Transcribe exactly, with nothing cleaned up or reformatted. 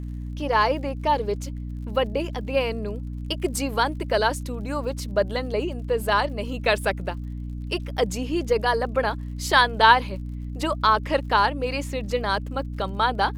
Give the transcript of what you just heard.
ਕਿਰਾਏ ਦੇ ਘਰ ਵਿੱਚ ਵੱਡੇ ਅਧਿਐਨ ਨੂੰ ਇੱਕ ਜੀਵੰਤ ਕਲਾ ਸਟੂਡੀਓ ਵਿੱਚ ਬਦਲਣ ਲਈ ਇੰਤਜ਼ਾਰ ਨਹੀਂ ਕਰ ਸਕਦਾ। ਇੱਕ ਅਜਿਹੀ ਜਗ੍ਹਾ ਲੱਭਣਾ ਸ਼ਾਨਦਾਰ ਹੈ ਜੋ ਆਖ਼ਰਕਾਰ ਮੇਰੇ ਸਿਰਜਣਾਤਮਕ ਕੰਮਾਂ ਦਾ